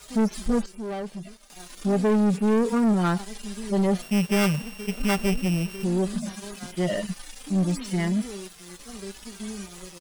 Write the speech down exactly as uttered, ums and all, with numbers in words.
You're supposed to like it, whether you do or not, and if you don't, it's not going to make you look dead. Understand?